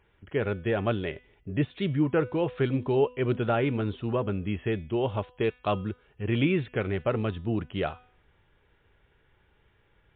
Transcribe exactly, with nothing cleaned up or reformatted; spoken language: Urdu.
کے رد عمل نے ڈسٹریبیوٹر کو فلم کو ابتدائی منصوبہ بندی سے دو ہفتے قبل ریلیز کرنے پر مجبور کیا۔